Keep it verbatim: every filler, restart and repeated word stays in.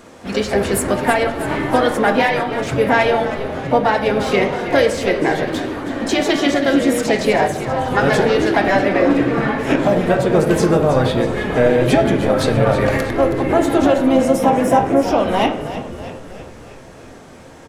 Gdzieś tam się spotkają, porozmawiają, pośpiewają, pobawią się. To jest świetna rzecz. Cieszę się, że to już jest trzeci raz. Mam dlaczego? nadzieję, że tak dalej będzie. Pani dlaczego zdecydowała się e, wziąć udział w seniorach? Po prostu, że mnie zostały zaproszone